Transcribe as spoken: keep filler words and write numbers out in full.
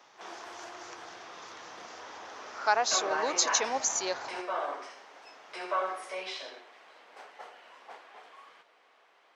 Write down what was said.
Хорошо, лучше, чем у всех.